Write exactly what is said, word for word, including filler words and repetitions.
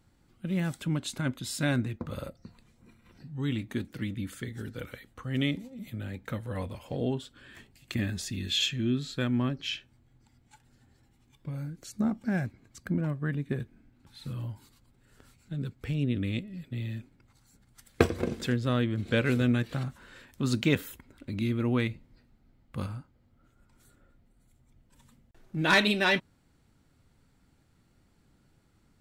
I didn't have too much time to sand it, but really good three D figure that I printed, and I cover all the holes. You can't see his shoes that much, but it's not bad. It's coming out really good. So I ended up painting it, and it, it turns out even better than I thought. It was a gift. I gave it away, but ninety-nine